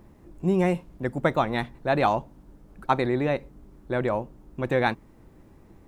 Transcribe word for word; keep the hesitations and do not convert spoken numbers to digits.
นี่ไงเดี๋ยวกูไปก่อนไงแล้วเดี๋ยวอัปเดตเรื่อยๆแล้วเดี๋ยวมาเจอกัน